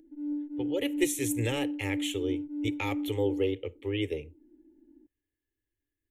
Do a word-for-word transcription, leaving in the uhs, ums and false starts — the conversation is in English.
But what if this is not actually the optimal rate of breathing?